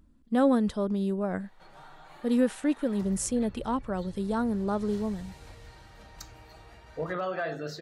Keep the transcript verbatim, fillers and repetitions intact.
No one told me you were, but you have frequently been seen at the opera with a young and lovely woman. Okay, well guys, that's